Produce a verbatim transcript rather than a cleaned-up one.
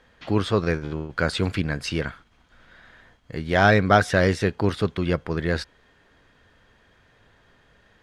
curso de educación financiera. Eh, ya en base a ese curso tú ya podrías